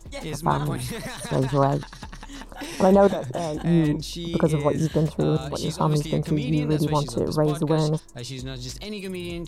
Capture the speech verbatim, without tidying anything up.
is my as well. And I know that uh, you, she because of what you've been through, uh, what your family's been through, you really want to raise podcast. awareness. Uh, she's not just any comedian.